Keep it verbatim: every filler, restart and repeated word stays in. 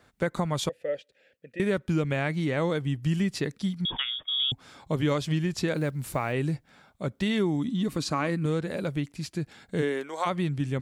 Hvad kommer så først? Men det, der bider mærke i, er jo, at vi er villige til at give dem, og vi er også villige til at lade dem fejle. Og det er jo i og for sig noget af det allervigtigste. Øh, nu har vi en William